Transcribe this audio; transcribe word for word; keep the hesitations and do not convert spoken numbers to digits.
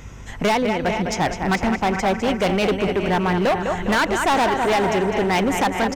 Rally నిర్వహించారు. మఠం పంచాయతీ గన్నేరుపుట్టు గ్రామాల్లో నాటుసారా విక్రయాలు జరుగుతున్నాయని సర్పంచ్